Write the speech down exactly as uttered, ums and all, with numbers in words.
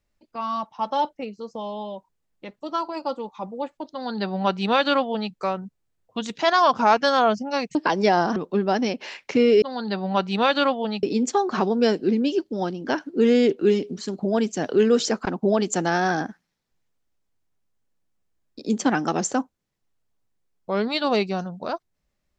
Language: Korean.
그러니까 바다 앞에 있어서 예쁘다고 해가지고 가보고 싶었던 건데 뭔가 네 말 들어보니까 굳이 페낭을 가야 되나라는 생각이 아니야. 올만해. 그 들었던 건데 뭔가 네 말 들어보니까 인천 가보면 을미기 공원인가? 을, 을, 무슨 공원 있잖아. 을로 시작하는 공원 있잖아. 인천 안 가봤어? 월미도 얘기하는 거야?